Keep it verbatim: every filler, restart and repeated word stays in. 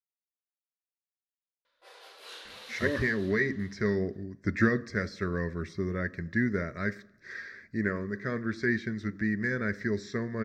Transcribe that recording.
Sure. I can't wait until the drug tests are over so that I can do that. I, you know, and the conversations would be, man, I feel so much